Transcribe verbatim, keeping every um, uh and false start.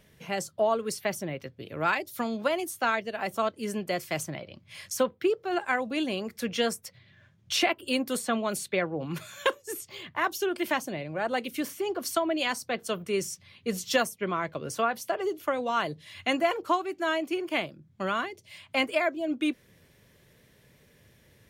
has always fascinated me, right? From when it started, I thought, isn't that fascinating? So people are willing to just check into someone's spare room. It's absolutely fascinating, right? Like if you think of so many aspects of this, it's just remarkable. So I've studied it for a while. And then COVID nineteen came, right? And Airbnb